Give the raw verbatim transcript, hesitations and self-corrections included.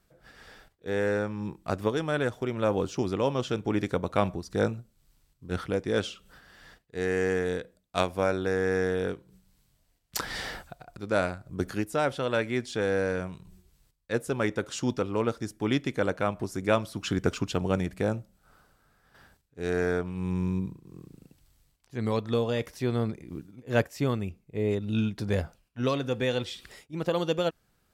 הדברים האלה יכולים לעבוד. שוב, זה לא אומר שאין פוליטיקה בקמפוס, כן? בהחלט יש. אבל, אתה יודע, בקריצה אפשר להגיד שעצם ההתעקשות על לא להכניס פוליטיקה לקמפוס, זה גם סוג של התעקשות שמרנית, כן? זה מאוד לא ריאקציוני, אתה יודע, לא לדבר על, אם אתה לא מדבר על